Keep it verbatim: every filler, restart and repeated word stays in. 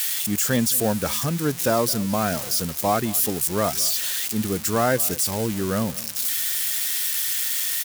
You transformed a hundred thousand miles and a body full of rust into a drive that's all your own.